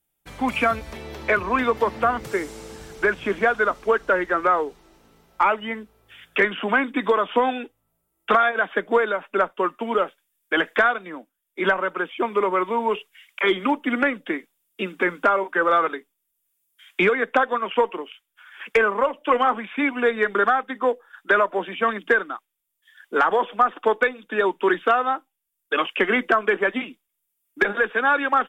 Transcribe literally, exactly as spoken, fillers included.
Escuchan el ruido constante del cierre de las puertas y candados. Alguien que en su mente y corazón trae las secuelas de las torturas, del escarnio y la represión de los verdugos que inútilmente intentaron quebrarle. Y hoy está con nosotros el rostro más visible y emblemático de la oposición interna, la voz más potente y autorizada de los que gritan desde allí, desde el escenario más